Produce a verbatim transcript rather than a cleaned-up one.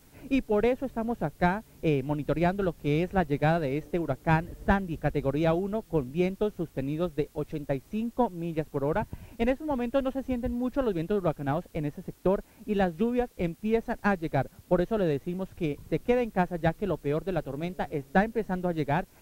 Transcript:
Y por eso estamos acá eh, monitoreando lo que es la llegada de este huracán Sandy, categoría uno, con vientos sostenidos de ochenta y cinco millas por hora. En estos momentos no se sienten mucho los vientos huracanados en ese sector y las lluvias empiezan a llegar. Por eso le decimos que se quede en casa, ya que lo peor de la tormenta está empezando a llegar